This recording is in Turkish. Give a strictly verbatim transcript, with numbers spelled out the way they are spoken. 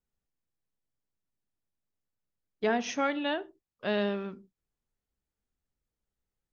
Yani şöyle, e,